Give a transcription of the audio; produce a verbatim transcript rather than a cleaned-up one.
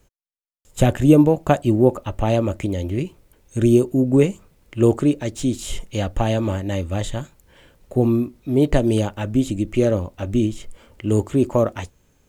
Chak riembo ka iwuok apaya ma Kinyanjui, rie ugwe, lokri achich e apaya ma Naivasha, kuom mita mia abich gi piero abich lokri kor achich.